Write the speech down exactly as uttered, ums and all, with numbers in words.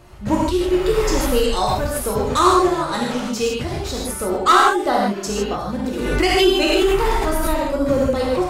బుక్కి పిక్కిలు చేసే ఆఫర్స్ తో ఆంధ్ర అనిపించే కలెక్షన్స్ తో ఆనందాన్నిచ్చే బహుమతులు ప్రతి వెయ్యి రూపాయల వస్త్రాల కొనుగోలుపై